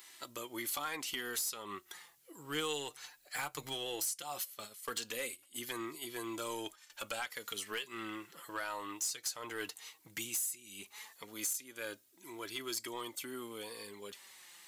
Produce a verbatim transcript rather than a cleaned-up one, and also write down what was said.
but we find here some real applicable stuff uh, for today, even even though Habakkuk was written around six hundred B C. We see that what he was going through and what